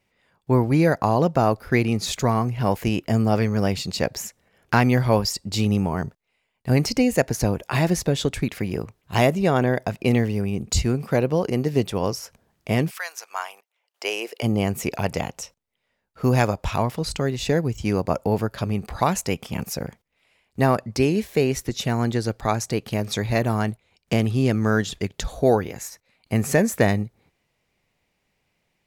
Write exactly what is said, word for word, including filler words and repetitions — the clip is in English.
where we are all about creating strong, healthy, and loving relationships. I'm your host, Jeannie Moore. Now, in today's episode, I have a special treat for you. I had the honor of interviewing two incredible individuals and friends of mine, Dave and Nancy Audette, who have a powerful story to share with you about overcoming prostate cancer. Now, Dave faced the challenges of prostate cancer head on, and he emerged victorious. And since then,